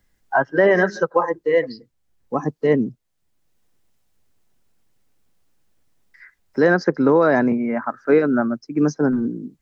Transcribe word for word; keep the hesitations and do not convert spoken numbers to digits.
هتلاقي نفسك واحد تاني، واحد تاني. تلاقي نفسك اللي هو يعني حرفيا لما تيجي مثلا